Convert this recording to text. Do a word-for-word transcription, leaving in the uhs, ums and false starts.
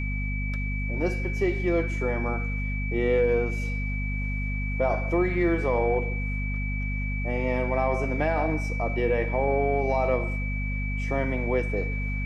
And this particular trimmer is about three years old. And when I was in the mountains, I did a whole lot of trimming with it.